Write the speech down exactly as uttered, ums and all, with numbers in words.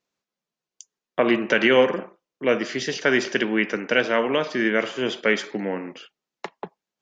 A l'interior, l'edifici està distribuït en tres aules i diversos espais comuns.